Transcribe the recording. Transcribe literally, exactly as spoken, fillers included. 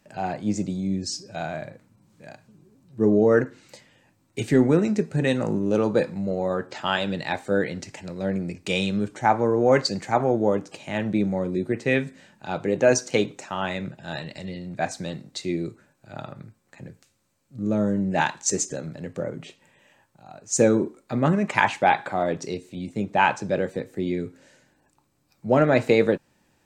uh, easy to use uh, uh, reward. If you're willing to put in a little bit more time and effort into kind of learning the game of travel rewards, and travel rewards can be more lucrative, uh, but it does take time and, and an investment to um, kind of learn that system and approach. Uh, so among the cashback cards, if you think that's a better fit for you, one of my favorite